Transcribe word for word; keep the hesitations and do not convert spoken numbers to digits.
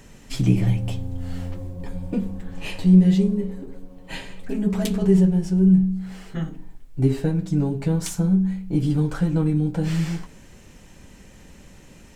Puis les Grecs. Tu imagines? Ils nous prennent pour des Amazones. Des femmes qui n'ont qu'un sein et vivent entre elles dans les montagnes.